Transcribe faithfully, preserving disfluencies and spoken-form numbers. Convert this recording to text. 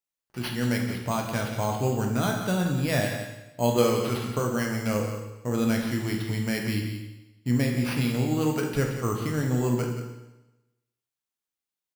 Listen, you're making this podcast possible. We're not done yet, although just a programming note, over the next few weeks we may be, you may be seeing a little bit different, or hearing a little bit